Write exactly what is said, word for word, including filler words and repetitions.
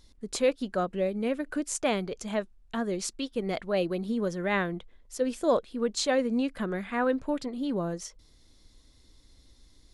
The turkey gobbler never could stand it to have others speak in that way when he was around, so he thought he would show the newcomer how important he was.